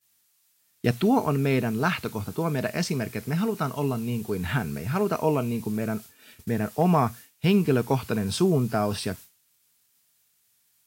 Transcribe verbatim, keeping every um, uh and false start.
Ja tuo on meidän lähtökohta, tuo on meidän esimerkki, että me halutaan olla niin kuin hän. Me ei haluta olla niin kuin meidän, meidän oma henkilökohtainen suuntaus ja